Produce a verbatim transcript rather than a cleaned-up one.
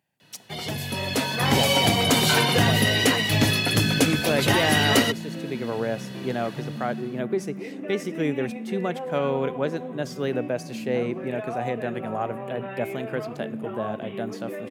He's like, yeah, it's just too big of a risk, you know, because the project, you know, basically, basically there was too much code. It wasn't necessarily the best of shape, you know, because I had done like a lot of, I definitely incurred some technical debt. I'd done stuff from